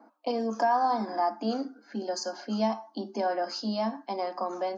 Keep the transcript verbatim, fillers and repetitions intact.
Educado en latín, filosofía y teología en el convento